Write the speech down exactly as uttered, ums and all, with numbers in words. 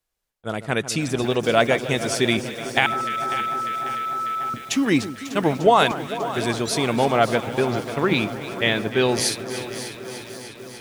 Then I kind of teased it a little bit. I got Kansas City at two reasons. Number one, because as you'll see in a moment, I've got the Bills at three, and the Bills